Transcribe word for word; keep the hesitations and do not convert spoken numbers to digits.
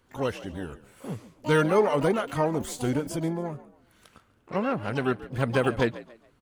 question here. Hmm. They're no, are they not calling them students anymore? I don't know. I've never, I've never paid